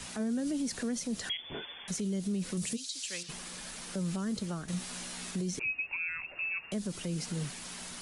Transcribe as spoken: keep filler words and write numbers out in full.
I remember his caressing touch as he led me from tree to tree, from vine to vine, and his ever pleased me.